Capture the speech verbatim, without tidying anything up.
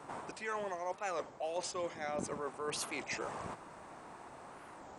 The T R one Autopilot also has a reverse feature.